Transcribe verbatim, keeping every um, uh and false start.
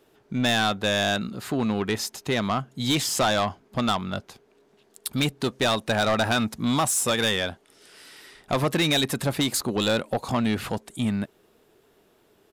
med eh, fornordiskt tema, gissar jag på namnet. Mitt upp i allt det här har det hänt massa grejer. Jag har fått ringa lite trafikskolor och har nu fått in